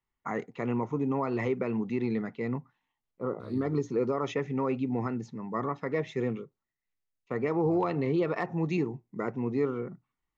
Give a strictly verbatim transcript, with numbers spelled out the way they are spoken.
كان المفروض ان هو اللي هيبقى المدير اللي مكانه. ايوه. مجلس الاداره شاف ان هو يجيب مهندس من بره، فجاب شيرين رضا، فجابه هو ان هي بقت مديره، بقت مدير